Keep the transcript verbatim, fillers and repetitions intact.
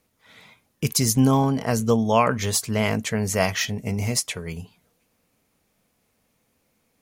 It is known as the largest land transaction in history.